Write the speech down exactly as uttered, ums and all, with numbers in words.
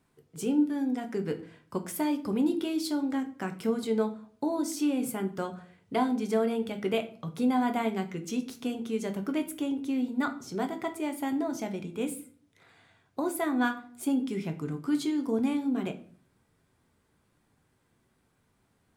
人文学部国際コミュニケーション学科教授の王志英さんと、ラウンジ常連客で沖縄大学地域研究所特別研究員の島田克也さんのおしゃべりです。王さんはせんきゅうひゃくろくじゅうごねん生まれ。